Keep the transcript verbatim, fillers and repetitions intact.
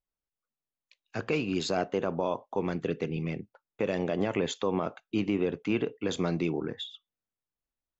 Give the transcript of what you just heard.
Aquell guisat era bo com a entreteniment, per a enganyar l'estómac i divertir les mandíbules.